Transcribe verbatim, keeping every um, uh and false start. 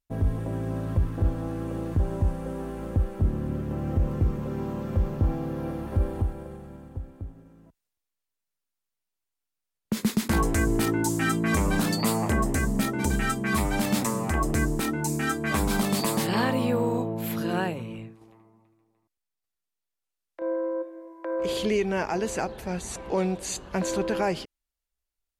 Ich lehne alles ab, was uns ans Dritte Reich